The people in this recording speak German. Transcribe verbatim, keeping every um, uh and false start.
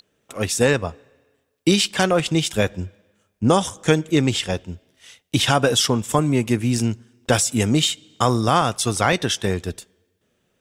euch selber. Ich kann euch nicht retten, noch könnt ihr mich retten. Ich habe es schon von mir gewiesen, dass ihr mich, Allah, zur Seite stelltet.